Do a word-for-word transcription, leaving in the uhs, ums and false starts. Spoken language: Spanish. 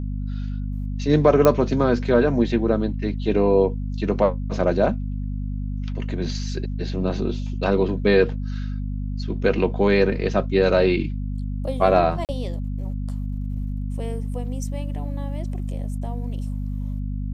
Sin embargo, la próxima vez que vaya, muy seguramente quiero, quiero pasar allá, porque pues, es, una, es algo súper súper loco ver esa piedra ahí. Pues para... yo nunca he ido, nunca. Fue, fue mi suegra una vez porque ya estaba un hijo.